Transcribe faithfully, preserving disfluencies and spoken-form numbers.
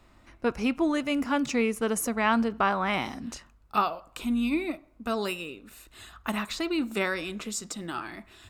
But people live in countries that are surrounded by land. Oh, can you believe? I'd actually be very interested to know